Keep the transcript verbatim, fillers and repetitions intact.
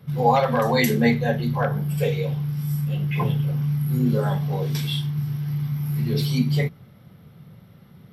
go out of our way to make that department fail and, and lose our employees. We just keep kicking.